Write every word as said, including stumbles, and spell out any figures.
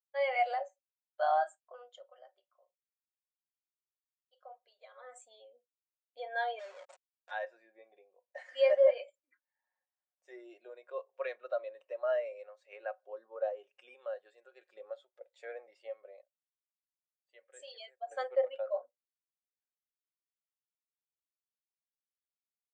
de verlas todas con un chocolatico y con pijamas así bien navideñas. Ah, eso sí es bien gringo. diez de diez. Sí, lo único, por ejemplo, también el tema de, no sé, la pólvora, el clima. Yo siento que el clima es súper chévere en diciembre. Siempre, sí, siempre es bastante rico.